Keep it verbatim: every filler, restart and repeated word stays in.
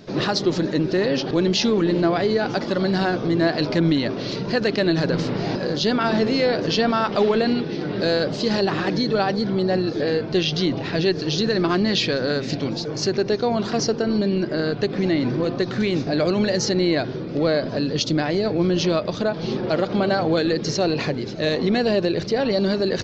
نحصلوا في الإنتاج ونمشيوا للنوعية أكثر منها من الكمية. هذا كان الهدف. الجامعة هذه جامعة أولا فيها العديد والعديد من التجديد، حاجات جديدة اللي ما عندناش في تونس. ستتكون خاصة من تكوينين، هو تكوين العلوم الإنسانية والاجتماعية، ومن جهة أخرى الرقمنة والاتصال الحديث. لماذا هذا الاختيار؟ لأن هذا الاختيار